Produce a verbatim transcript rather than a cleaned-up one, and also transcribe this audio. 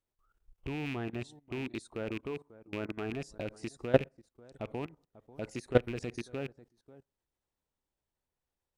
to minus two square root of one minus x square upon x square plus x square